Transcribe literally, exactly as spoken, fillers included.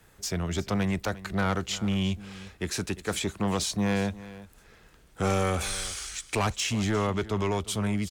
No, že to není tak náročný, jak se teďka všechno vlastně uh, tlačí, že jo, aby to bylo co nejvíc